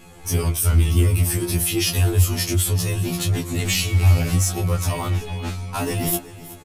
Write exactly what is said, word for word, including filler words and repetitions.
Der und familiär geführte vier Sterne Frühstückshotel liegt mitten im Skiparadies Obertauern. Alle lieben